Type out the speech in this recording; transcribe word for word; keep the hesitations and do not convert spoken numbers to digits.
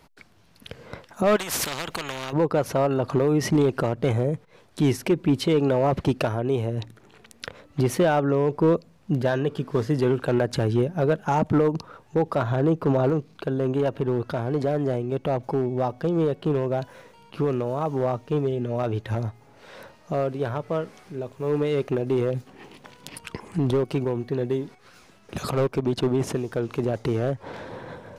और इस शहर को नवाबों का शहर लखनऊ इसलिए कहते हैं कि इसके पीछे एक नवाब की कहानी है, जिसे आप लोगों को जानने की कोशिश ज़रूर करना चाहिए। अगर आप लोग वो कहानी को मालूम कर लेंगे या फिर वो कहानी जान जाएंगे तो आपको वाकई में यकीन होगा कि वो नवाब वाकई में नवाब ही था। और यहाँ पर लखनऊ में एक नदी है जो कि गोमती नदी लखनऊ के बीचों बीच से निकल के जाती है।